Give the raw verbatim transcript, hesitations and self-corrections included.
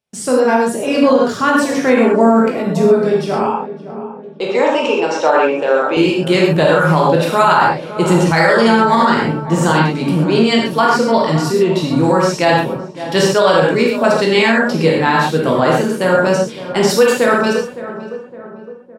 so that I was able to concentrate at work and do a good job. If you're thinking of starting therapy, give BetterHelp a try. It's entirely online, designed to be convenient, flexible, and suited to your schedule. Just fill out a brief questionnaire to get matched with a licensed therapist and switch therapists